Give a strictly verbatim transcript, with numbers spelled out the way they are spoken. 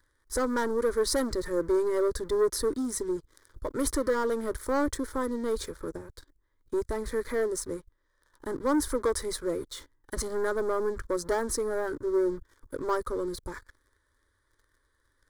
Some men would have resented her being able to do it so easily, but Mister Darling had far too fine a nature for that. He thanked her carelessly, and once forgot his rage, and in another moment was dancing around the room with Michael on his back.